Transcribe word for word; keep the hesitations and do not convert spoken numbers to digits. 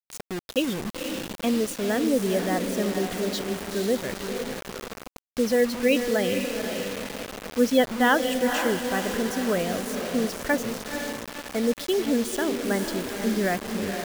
occasion, and the solemnity of that assembly to which he delivered, deserves great blame, was yet vouched for truth by the Prince of Wales, who was present, and the king himself lent it indirectly